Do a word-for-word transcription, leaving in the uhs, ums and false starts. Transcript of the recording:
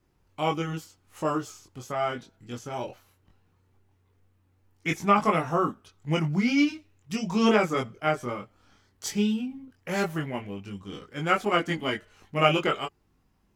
others first besides yourself. It's not going to hurt. When we do good as a as a team, everyone will do good. And that's what I think, like, when I look at